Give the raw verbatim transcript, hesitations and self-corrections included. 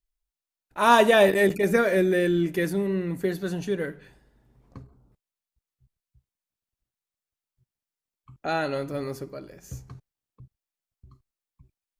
Ah, ya, el, el que es, de- el, el que es un first person shooter. Ah, no, entonces no sé cuál es.